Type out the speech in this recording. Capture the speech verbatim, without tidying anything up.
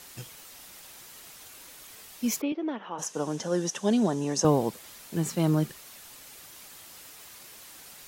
He stayed in that hospital until he was twenty-one years old, and his family